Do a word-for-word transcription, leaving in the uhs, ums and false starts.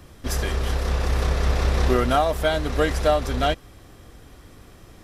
Stage. We will now fan the brakes down to ninety.